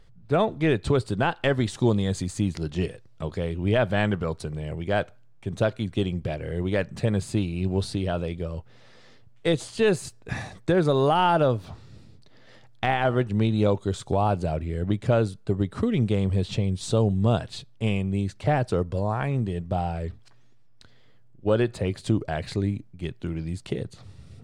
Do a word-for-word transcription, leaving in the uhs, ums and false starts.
don't get it twisted. Not every school in the S E C is legit, okay? We have Vanderbilt in there. We got Kentucky's getting better. We got Tennessee. We'll see how they go. It's just there's a lot of average, mediocre squads out here because the recruiting game has changed so much, and these cats are blinded by what it takes to actually get through to these kids.